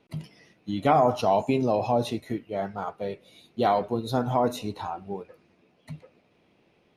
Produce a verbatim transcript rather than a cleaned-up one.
而家我左邊腦開始缺氧麻痺，右半身開始癱瘓